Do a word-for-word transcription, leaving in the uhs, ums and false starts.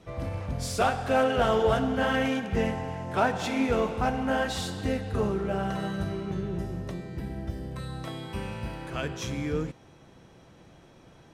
逆らわないで舵を離してごらん。舵を